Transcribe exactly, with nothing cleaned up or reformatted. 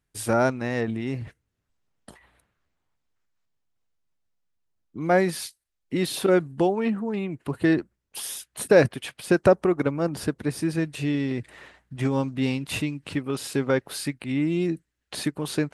Usar, né, ali. Mas isso é bom e ruim, porque, s- certo, tipo, você está programando, você precisa de, de um ambiente em que você vai conseguir se concentrar